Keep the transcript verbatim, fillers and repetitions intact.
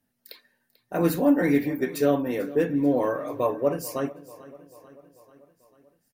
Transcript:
I was wondering if you could tell me a bit more about what it's like